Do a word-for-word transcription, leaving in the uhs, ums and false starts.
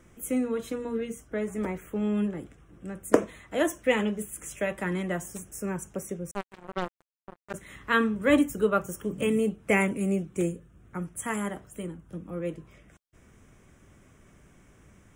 watching movies, pressing my phone, like nothing. I just pray I know this strike can end as soon as possible. I'm ready to go back to school anytime, any day. I'm tired of staying at home already.